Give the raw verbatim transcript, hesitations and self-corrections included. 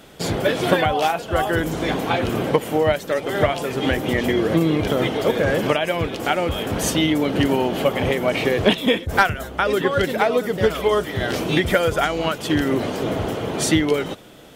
For my last record, before I start the process of making a new record. Mm, okay. okay. But I don't, I don't see when people fucking hate my shit. I don't know. I look at pitch, I look at Pitchfork because I want to see what